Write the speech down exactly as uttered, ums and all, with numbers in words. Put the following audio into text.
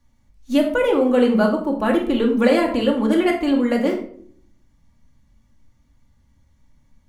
எப்படி உங்களின் வகுப்பு படிப்பிலும் விளையாட்டிலும் முதலிடத்தில் உள்ளது?